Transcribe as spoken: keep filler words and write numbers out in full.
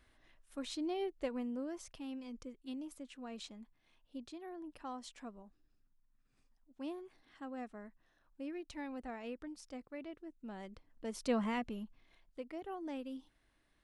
For she knew that when Louis came into any situation, he generally caused trouble. When, however, we returned with our aprons decorated with mud, but still happy, the good old lady